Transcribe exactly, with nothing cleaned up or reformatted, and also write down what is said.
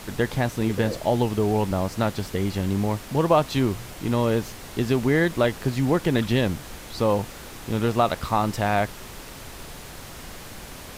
they're canceling events all over the world now. It's not just Asia anymore. What about you? You know, is is it weird? Like, because you work in a gym, so you know there's a lot of contact.